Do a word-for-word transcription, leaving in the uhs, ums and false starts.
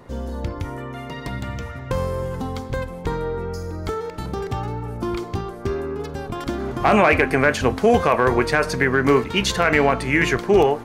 Unlike a conventional pool cover, which has to be removed each time you want to use your pool,